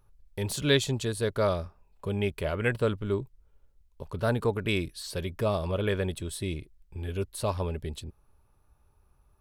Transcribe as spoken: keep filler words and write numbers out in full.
Installation చేసాక కొన్ని cabinet తలుపులు ఒకదానికొకటి సరిగ్గా అమరలేదని చూసి నిరుత్సాహమనిపించింది.